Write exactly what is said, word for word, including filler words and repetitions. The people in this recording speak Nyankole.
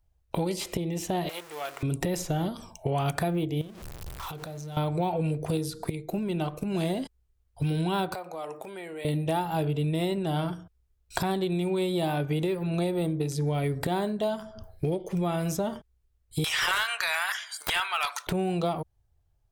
Owekitiinisa Edward Mutesa owa kabiri akazaagwa omu kwezi kwa ikumi na kumwe omu mwaka gwa rukumi rwenda abiri n'ena kandi niwe yaabire omwebembezi wa Uganda w'okubanza ihanga ryamara kutunga